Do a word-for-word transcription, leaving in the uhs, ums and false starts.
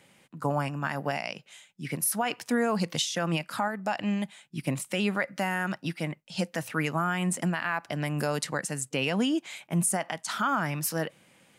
going my way. You can swipe through, hit the show me a card button. You can favorite them. You can hit the three lines in the app and then go to where it says daily and set a time so that